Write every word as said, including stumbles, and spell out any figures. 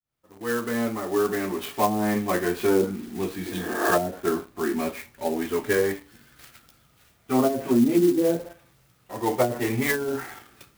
The wear band, my wear band was fine. Like I said, unless these things are cracked, they're pretty much always okay. Don't actually need it yet. I'll go back in here,